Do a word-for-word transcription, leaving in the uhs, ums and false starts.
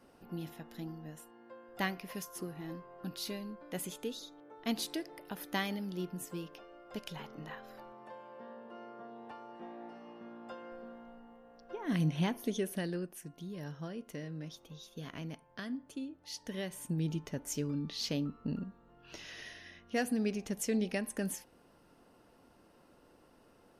mit mir verbringen wirst. Danke fürs Zuhören und schön, dass ich dich ein Stück auf deinem Lebensweg begleiten darf. Ja, ein herzliches Hallo zu dir. Heute möchte ich dir eine Anti-Stress-Meditation schenken. Ja, es ist eine Meditation, die ganz, ganz